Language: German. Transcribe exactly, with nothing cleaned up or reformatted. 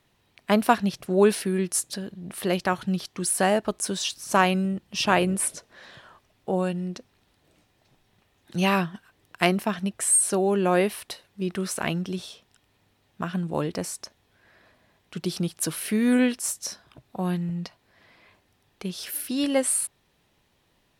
einfach nicht wohlfühlst, vielleicht auch nicht du selber zu sein scheinst und ja, einfach nichts so läuft, wie du es eigentlich machen wolltest. Du dich nicht so fühlst und dich vieles